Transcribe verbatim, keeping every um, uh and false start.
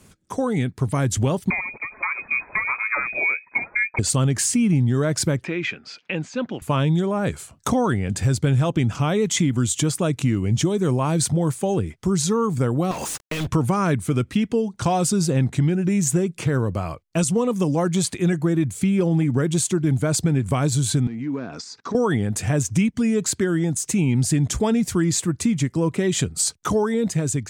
Corient provides wealth on exceeding your expectations and simplifying your life. Corient has been helping high achievers just like you enjoy their lives more fully, preserve their wealth, and provide for the people, causes, and communities they care about. As one of the largest integrated fee-only registered investment advisors in the U S, Corient has deeply experienced teams in twenty-three strategic locations. Corient has ex-